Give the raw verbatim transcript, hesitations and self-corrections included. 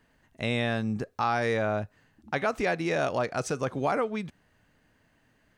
And I uh, I got the idea, like I said, like, why don't we